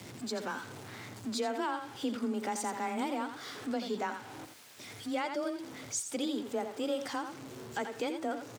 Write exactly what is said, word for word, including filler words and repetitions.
जवा. जवा ही भूमिका साकारणाऱ्या वहिदा या दोन स्त्री व्यक्तिरेखा अत्यंत